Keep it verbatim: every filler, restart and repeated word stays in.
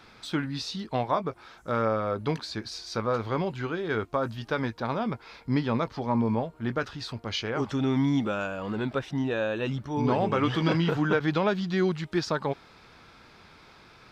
celui-ci en rab, euh, donc ça va vraiment durer, euh, pas ad vitam aeternam, mais il y en a pour un moment, les batteries sont pas chères. Autonomie, bah, on n'a même pas fini la, la lipo. Non, bah, l'autonomie, vous l'avez dans la vidéo du P cinquante.